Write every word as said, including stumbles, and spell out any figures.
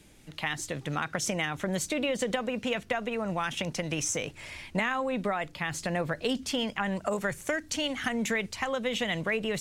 Broadcast of Democracy Now! From the studios of W P F W in Washington, D C Now we broadcast on over eighteen on over thirteen hundred television and radio